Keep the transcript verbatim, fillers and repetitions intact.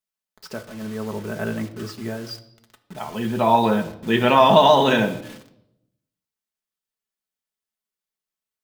It's definitely going to be a little bit of editing for this, you guys. No, leave it all in. Leave it all in.